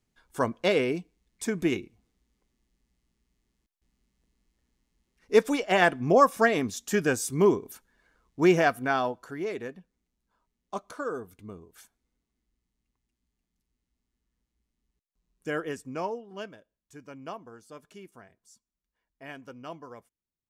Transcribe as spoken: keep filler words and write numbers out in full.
from A to B. If we add more frames to this move, we have now created a curved move. There is no limit to the numbers of keyframes, and the number of